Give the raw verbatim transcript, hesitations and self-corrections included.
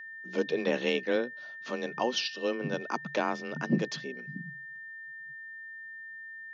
wird in der Regel von den ausströmenden Abgasen angetrieben.